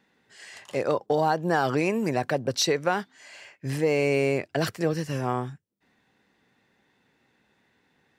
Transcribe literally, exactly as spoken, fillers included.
אוהד נערין, מלהקת בת שבע, והלכתי לראות את ה...